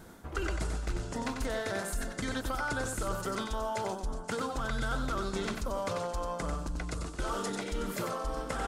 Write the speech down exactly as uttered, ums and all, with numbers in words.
Who cares? You're the finest of them all, the one I'm longing for. Longing for.